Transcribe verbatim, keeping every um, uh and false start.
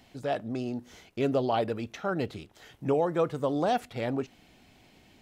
does that mean in the light of eternity? Nor go to the left hand, which